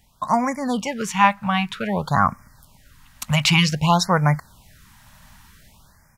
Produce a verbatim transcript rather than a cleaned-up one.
The only thing they did was hack my Twitter account. They changed the password and I